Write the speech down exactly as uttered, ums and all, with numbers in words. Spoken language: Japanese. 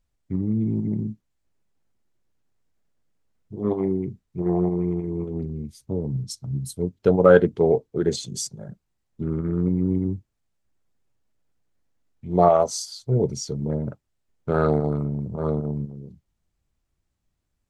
うーん。うーん。うーん。そうなんですかね。そう言ってもらえると嬉しいですね。うーん。まあ、そうですよね。うーん。うーん。